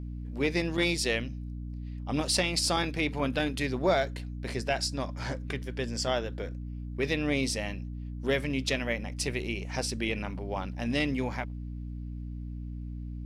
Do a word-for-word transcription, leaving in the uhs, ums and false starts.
within reason. I'm not saying sign people and don't do the work, because that's not good for business either, but within reason, revenue generating activity has to be a number one, and then you'll have